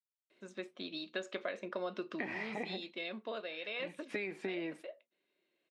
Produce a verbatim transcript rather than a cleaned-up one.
Sus vestiditos que parecen como tutús y tienen poderes. Sí, sí.